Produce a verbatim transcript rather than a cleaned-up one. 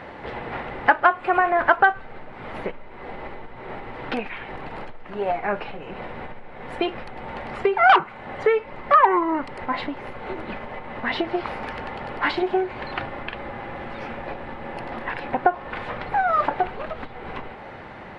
Up, up, come on now, up, up. Sit. Give. Yeah, okay. Speak. Speak. Ah. Speak. Ah. Wash your face. Wash your face. Wash it again. Okay, up, up.